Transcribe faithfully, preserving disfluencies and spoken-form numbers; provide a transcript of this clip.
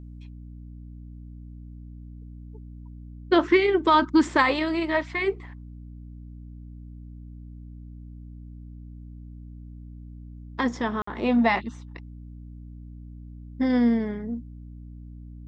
तो फिर बहुत गुस्साई होगी गर्लफ्रेंड। अच्छा हाँ, एम्बेरस। हम्म।